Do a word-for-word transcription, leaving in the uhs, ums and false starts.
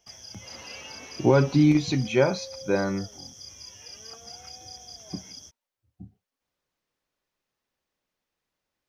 What do you suggest, then?